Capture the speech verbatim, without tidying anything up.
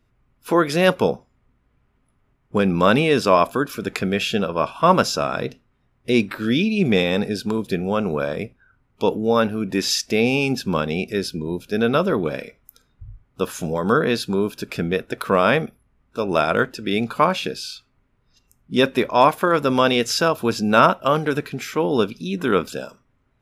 For example, when money is offered for the commission of a homicide, a greedy man is moved in one way, but one who disdains money is moved in another way. The former is moved to commit the crime, the latter to being cautious. Yet the offer of the money itself was not under the control of either of them.